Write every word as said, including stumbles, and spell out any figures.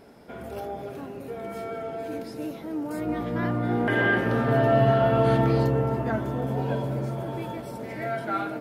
You see him wearing a hat?